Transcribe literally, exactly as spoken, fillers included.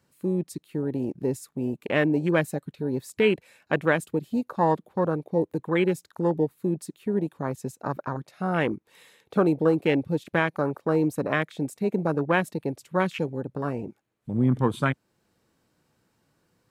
food security this week. And the U S Secretary of State addressed what he called, quote unquote, the greatest global food security crisis of our time. Tony Blinken pushed back on claims that actions taken by the West against Russia were to blame. When we impose sanctions,